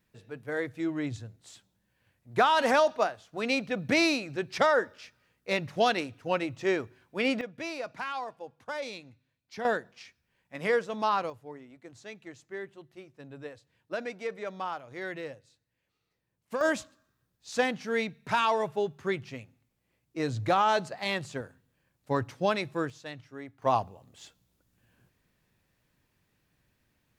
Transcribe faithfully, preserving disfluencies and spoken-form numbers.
but very few reasons. God help us. We need to be the church in twenty twenty-two. We need to be a powerful, praying church. And here's a motto for you. You can sink your spiritual teeth into this. Let me give you a motto. Here it is. First century powerful preaching is God's answer for twenty-first century problems.